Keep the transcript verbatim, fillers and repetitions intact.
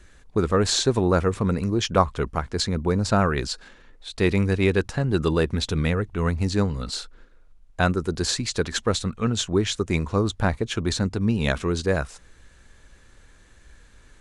with a very civil letter from an English doctor practicing at Buenos Aires, stating that he had attended the late Mister Merrick during his illness, and that the deceased had expressed an earnest wish that the enclosed packet should be sent to me after his death.